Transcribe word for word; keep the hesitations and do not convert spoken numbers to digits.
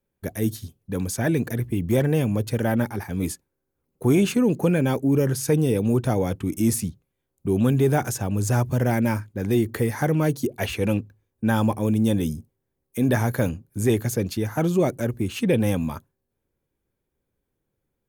ga aiki da misalin ƙarfe biyar na yammacin ranar Alhamis. Ku yi shirin kunna na'urar sanyaya mota wato A C domin dai za a samu zafin rana da zai kai har maki ashirin na ma'aunin yanayi, inda hakan zai kasance har zuwa ƙarfe shida na yamma.